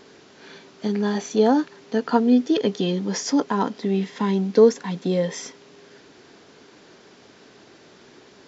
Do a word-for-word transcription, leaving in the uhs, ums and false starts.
and last year the community again was sold out to refine those ideas